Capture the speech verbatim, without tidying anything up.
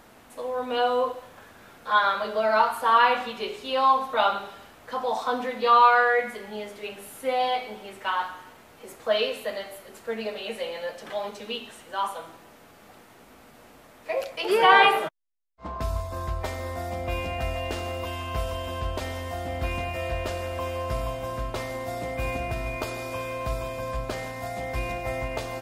little remote. Um, we were outside. He did heel from a couple hundred yards, and he is doing sit, and he's got his place, and it's it's pretty amazing. And it took only two weeks. He's awesome. Great. Thanks, guys.